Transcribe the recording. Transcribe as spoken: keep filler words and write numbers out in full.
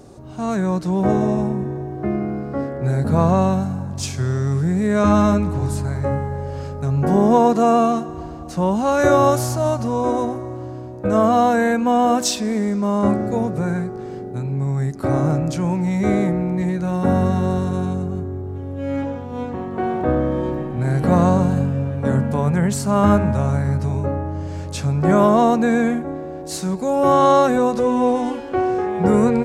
하여도 내가 주위한 곳에 남보다 더하였어도 나의 마지막 고백, 난 무익한 종입니다. 내가 열 번을 산다 해도 천년을 수고하여도 눈